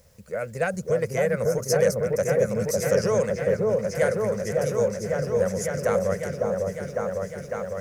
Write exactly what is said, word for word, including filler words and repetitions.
al di là di quelle che erano forse le aspettative di inizio stagione, perché è chiaro che l'obiettivo abbiamo ospitato anche